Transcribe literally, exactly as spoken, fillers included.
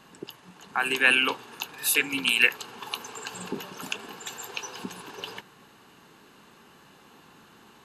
a livello femminile.